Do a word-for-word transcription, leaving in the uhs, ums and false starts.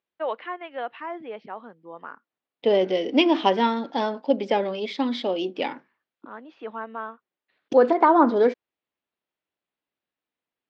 对，我看那个拍子也小很多嘛。对对，那个好像，呃，会比较容易上手一点儿。啊，你喜欢吗？我在打网球的时